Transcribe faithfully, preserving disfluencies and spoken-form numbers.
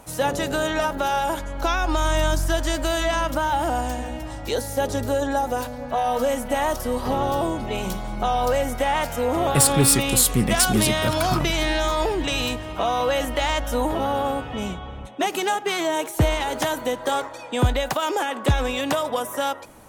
Such a good lover, come on, you're such a good lover. You're such a good lover, always there to hold me, always there to hold Exclusive me. Exclusive to spinx music dot com. Tell me I won't be lonely, always there to hold me. Making up be like say I just the talk. You want the farm hard guy when you know what's up.